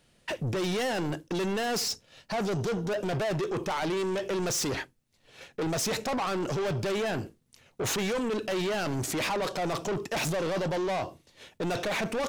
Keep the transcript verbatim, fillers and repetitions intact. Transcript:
ديان للناس، هذا ضد مبادئ وتعليم المسيح. المسيح طبعا هو الديان، وفي يوم من الأيام في حلقة أنا قلت احذر غضب الله، إنك راح توقع